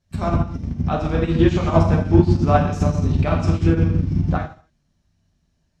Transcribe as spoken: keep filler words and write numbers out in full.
kann, also wenn ihr hier schon aus der Puste seid, ist das nicht ganz so schlimm. Danke.